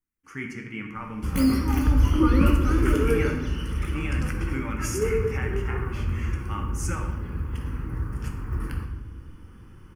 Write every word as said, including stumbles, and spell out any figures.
creativity and problem solving. And, and we want to save that cache. Um, so